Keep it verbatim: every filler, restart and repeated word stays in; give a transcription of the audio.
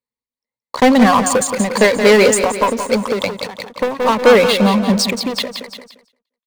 Claim analysis can occur at various levels, including technical, operational, and strategic.